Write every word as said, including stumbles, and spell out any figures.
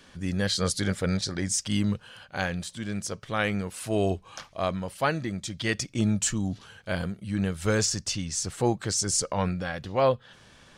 the National Student Financial Aid Scheme, and students applying for um, funding to get into um, universities. The focus is on that. Well,